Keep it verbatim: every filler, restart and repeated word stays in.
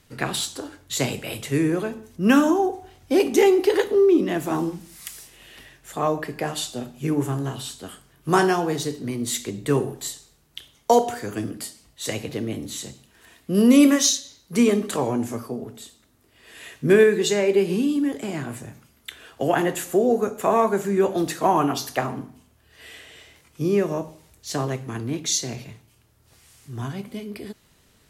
Kaster zei bij het heuren: nou, ik denk er het mine van. Vrouwke Kaster hieuw van laster, maar nou is het minske dood. Opgeruimd, zeggen de mensen, niemes die een troon vergoot. Meugen zij de hemel erven, o en het vagevuur ontgaan als het kan. Hierop zal ik maar niks zeggen, maar ik denk er